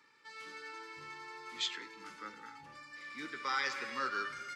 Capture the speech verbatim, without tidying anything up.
You straightened my brother out. You devised the murder